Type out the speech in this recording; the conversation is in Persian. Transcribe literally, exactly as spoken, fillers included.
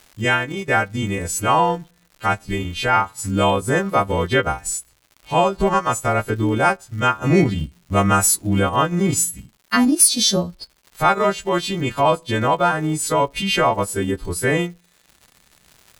یعنی در دین اسلام قتل این شخص لازم و واجب است. حال تو هم از طرف دولت مأموری و مسئول آن نیستی. انیس چی شد؟ فراشباشی میخواست جناب انیس را پیش آقا سید حسین